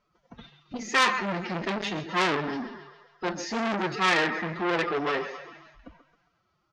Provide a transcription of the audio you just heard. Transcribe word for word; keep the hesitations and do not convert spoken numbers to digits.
He sat in the Convention Parliament, but soon retired from political life.